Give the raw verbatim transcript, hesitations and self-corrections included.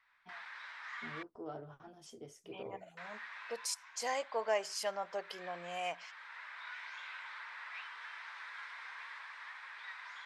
ね、よくある話ですけね、ほんど。とちっちゃい子が一緒の時のね